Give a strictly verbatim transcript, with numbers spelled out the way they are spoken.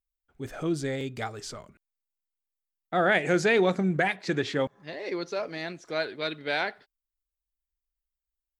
with Jose Galison. All right, Jose, welcome back to the show. Hey, what's up, man? It's glad glad to be back.